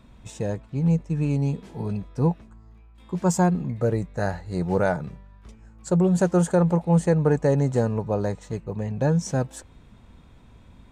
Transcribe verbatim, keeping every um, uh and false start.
Syakini T V ini untuk kupasan berita hiburan. Sebelum saya teruskan perkongsian berita ini, jangan lupa like, share, komen, dan subscribe.